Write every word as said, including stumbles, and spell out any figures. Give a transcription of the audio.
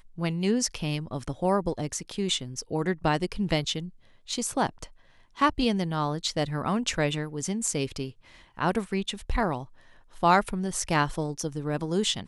When news came of the horrible executions ordered by the convention, she slept, happy in the knowledge that her own treasure was in safety, out of reach of peril, far from the scaffolds of the Revolution.